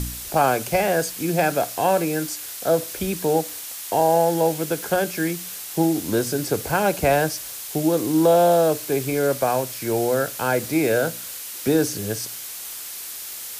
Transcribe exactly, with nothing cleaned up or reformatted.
podcast, you have an audience of people all over the country who listen to podcasts who would love to hear about your idea, business,